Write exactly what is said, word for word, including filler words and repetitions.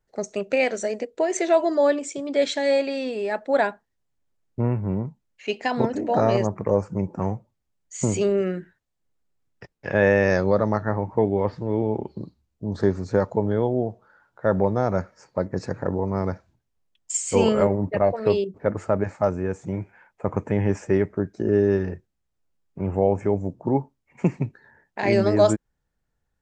com os temperos, aí depois você joga o molho em cima e deixa ele apurar. Uhum. Fica Vou muito bom tentar na mesmo. próxima, então. Hum. Sim. É, agora macarrão que eu gosto, eu não sei se você já comeu carbonara, espaguete à carbonara. Eu- é Sim, um já prato que eu comi. quero saber fazer assim, só que eu tenho receio porque envolve ovo cru Ah, e eu não medo gosto.